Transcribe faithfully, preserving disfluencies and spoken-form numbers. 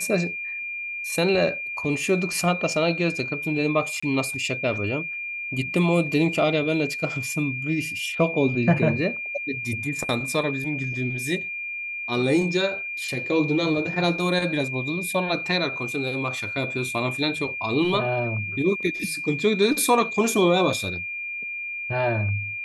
Mesela seninle konuşuyorduk hatta sana gözle kırptım dedim bak şimdi nasıl bir şaka yapacağım. Gittim o dedim ki Arya benimle çıkar mısın? Bir şok oldu ilk önce. Ciddi sandı sonra bizim güldüğümüzü anlayınca şaka olduğunu anladı. Herhalde oraya biraz bozuldu. Sonra tekrar konuştum dedim bak şaka yapıyoruz falan filan çok alınma. Ha, Yok dedi sıkıntı yok dedi. Sonra konuşmamaya başladı. ha.